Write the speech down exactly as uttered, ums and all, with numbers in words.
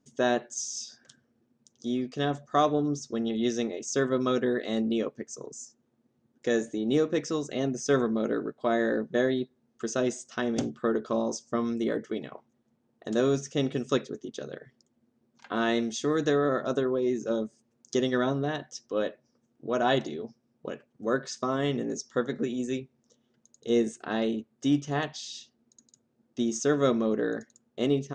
that you can have problems when you're using a servo motor and NeoPixels, because the NeoPixels and the servo motor require very precise timing protocols from the Arduino, and those can conflict with each other. I'm sure there are other ways of getting around that, but what I do, what works fine and is perfectly easy, is I detach the servo motor anytime